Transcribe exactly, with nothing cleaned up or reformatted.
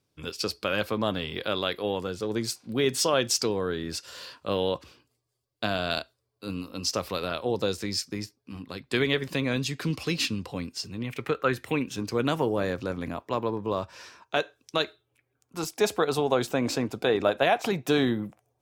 that's just there for money, uh, like, or there's all these weird side stories, or uh, and, and stuff like that, or there's these these like doing everything earns you completion points, and then you have to put those points into another way of leveling up. Blah blah blah blah. Uh, like as disparate as all those things seem to be, like they actually do